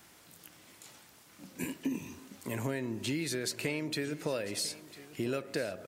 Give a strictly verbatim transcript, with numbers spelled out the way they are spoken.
And when Jesus came to the place, he looked up